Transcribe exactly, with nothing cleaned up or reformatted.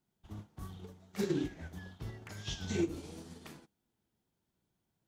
Clear. Stay.